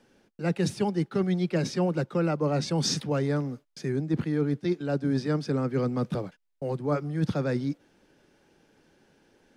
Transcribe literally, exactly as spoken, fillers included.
La question des communications, de la collaboration citoyenne, c'est une des priorités. La deuxième, c'est l'environnement de travail. On doit mieux travailler